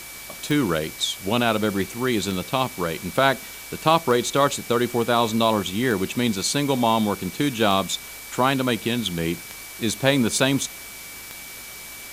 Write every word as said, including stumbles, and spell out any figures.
two rates. One out of every three is in the top rate. In fact, the top rate starts at thirty-four thousand dollars a year, which means a single mom working two jobs trying to make ends meet is paying the same